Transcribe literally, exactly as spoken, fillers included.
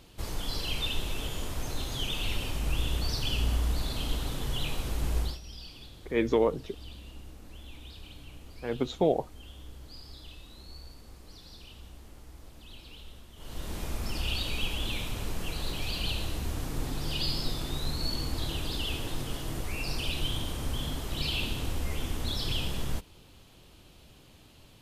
可以做很久，还不错。